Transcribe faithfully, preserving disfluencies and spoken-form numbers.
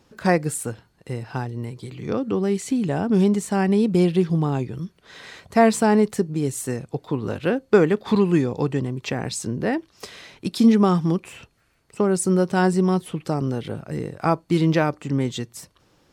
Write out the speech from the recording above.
kaygısı e, haline geliyor. Dolayısıyla Mühendishane-i Berri Humayun, Tersane Tıbbiyesi okulları böyle kuruluyor o dönem içerisinde. İkinci Mahmut, sonrasında Tanzimat Sultanları, birinci Abdülmecit,